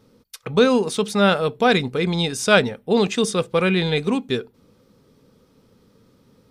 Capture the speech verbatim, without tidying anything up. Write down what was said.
был, собственно, парень по имени Саня. Он учился в параллельной группе